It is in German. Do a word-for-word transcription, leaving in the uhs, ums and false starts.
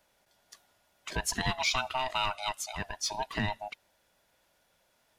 Trotz weniger Schenker waren die Erzeuger zurückhaltend.